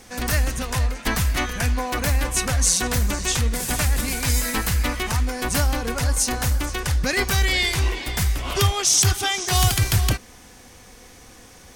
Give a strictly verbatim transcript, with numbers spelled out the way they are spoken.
بریم بریم دوش فنگان